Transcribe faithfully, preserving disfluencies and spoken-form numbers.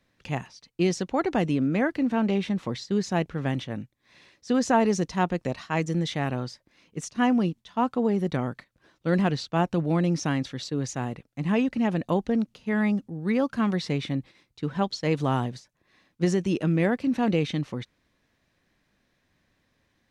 Cast is supported by the American Foundation for Suicide Prevention. Suicide is a topic that hides in the shadows. It's time we talk away the dark, learn how to spot the warning signs for suicide, and how you can have an open, caring, real conversation to help save lives. Visit the American Foundation for